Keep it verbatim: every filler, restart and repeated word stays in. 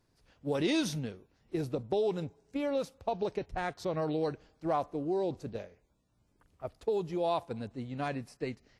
What is new is the bold and fearless public attacks on our Lord throughout the world today. I've told you often that the United States